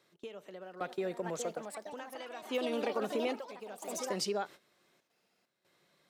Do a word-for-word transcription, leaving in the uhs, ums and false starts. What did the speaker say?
quiero celebrarlo aquí hoy con vosotros. Una celebración y un reconocimiento que quiero hacer extensiva